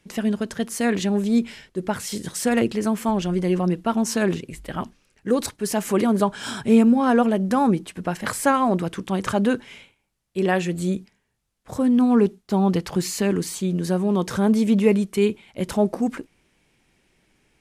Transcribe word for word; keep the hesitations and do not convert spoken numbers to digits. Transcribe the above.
de faire une retraite seule, j'ai envie de partir seule avec les enfants, j'ai envie d'aller voir mes parents seuls, et cetera. L'autre peut s'affoler en disant « Et moi alors là-dedans, mais tu peux pas faire ça, on doit tout le temps être à deux. » Et là je dis « Prenons le temps d'être seuls aussi, nous avons notre individualité, être en couple. »